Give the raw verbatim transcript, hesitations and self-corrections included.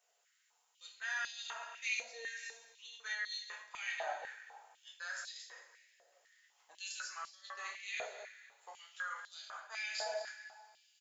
But now, peaches, blueberry, and pineapple. And that's it. And this is my birthday gift for my girl, Platinum Passion.